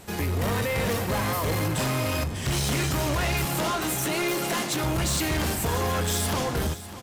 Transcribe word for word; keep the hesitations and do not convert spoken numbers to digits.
be running around. You can wait for the things that you're wishing for, just hold it.